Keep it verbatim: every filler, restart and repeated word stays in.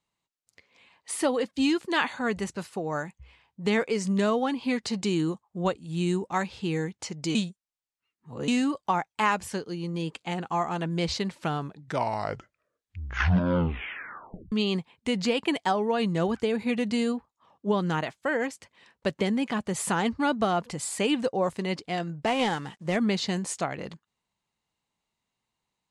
So if you've not heard this before, there is no one here to do what you are here to do. You are absolutely unique and are on a mission from God. I mean, did Jake and Elroy know what they were here to do? Well, not at first, but then they got the sign from above to save the orphanage, and bam, their mission started.